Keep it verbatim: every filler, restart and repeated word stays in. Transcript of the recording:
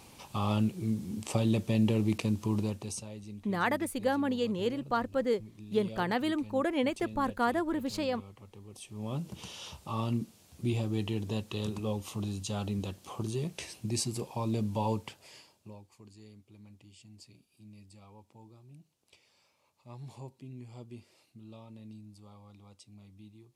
நாடக சிகாமணியை நேரில் பார்ப்பது என் கனவிலும் கூட நினைத்து பார்க்காத ஒரு விஷயம். We have added that uh, log four j jar in that project. This is all about log four j implementations in a Java programming. I'm hoping you have learned and enjoyed while watching my video.